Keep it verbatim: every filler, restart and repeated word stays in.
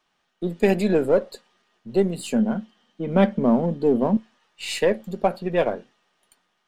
Il perdit le vote, démissionna et McMahon devint chef du Parti libéral.